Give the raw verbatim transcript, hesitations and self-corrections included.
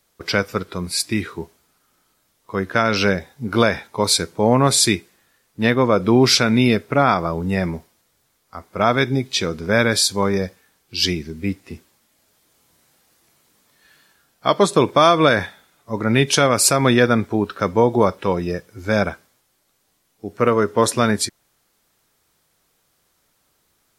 u četvrtom stihu, koji kaže: gle, ko se ponosi, njegova duša nije prava u njemu, a pravednik će od vere svoje živ biti. Apostol Pavle ograničava samo jedan put ka Bogu, a to je vera. U prvoj poslanici